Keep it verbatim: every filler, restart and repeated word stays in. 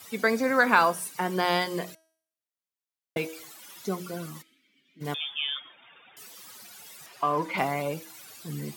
He brings her to her house, and then, like, don't go. No. Okay. And they